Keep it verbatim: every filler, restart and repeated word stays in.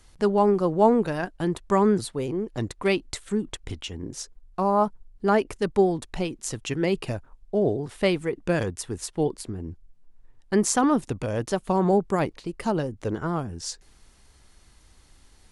The wonga wonga and bronzewing and great fruit pigeons are, like the bald pates of Jamaica, all favourite birds with sportsmen, and some of the birds are far more brightly coloured than ours.